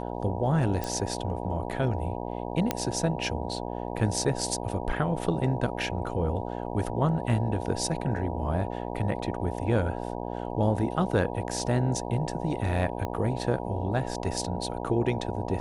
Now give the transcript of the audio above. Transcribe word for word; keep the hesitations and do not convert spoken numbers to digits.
The wireless system of Marconi, in its essentials, consists of a powerful induction coil with one end of the secondary wire connected with the Earth, while the other extends into the air a greater or less distance according to the